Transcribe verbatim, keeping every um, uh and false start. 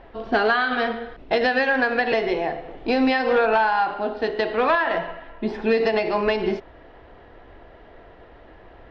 salame, è davvero una bella idea. Io mi auguro la possiate provare, mi scrivete nei commenti